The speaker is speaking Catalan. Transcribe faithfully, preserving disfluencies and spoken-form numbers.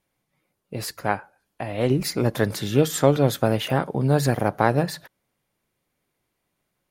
És clar, a ells la transició sols els va deixar unes arrapades